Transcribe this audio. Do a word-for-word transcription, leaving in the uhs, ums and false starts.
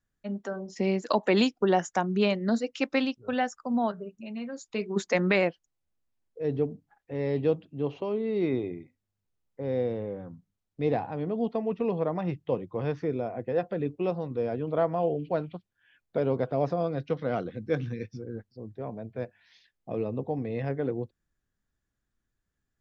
Entonces, o películas también. No sé qué Ya. películas como de géneros te gusten ver. Eh, yo, eh, yo, yo soy, eh, mira, a mí me gustan mucho los dramas históricos, es decir, la- aquellas películas donde hay un drama o un cuento, pero que está basado en hechos reales, ¿entiendes? Últimamente, hablando con mi hija que le gusta